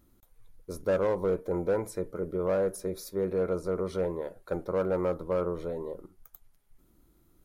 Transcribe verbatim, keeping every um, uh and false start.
Здоровая тенденция пробивается и в сфере разоружения, контроля над вооружением.